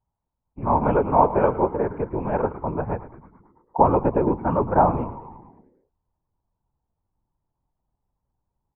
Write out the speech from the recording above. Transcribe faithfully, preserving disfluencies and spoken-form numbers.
No me lo no te lo puedo creer que tú me respondas esto. Con lo que te gustan los brownies.